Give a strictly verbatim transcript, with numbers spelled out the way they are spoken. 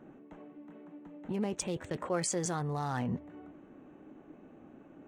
You may take the courses online.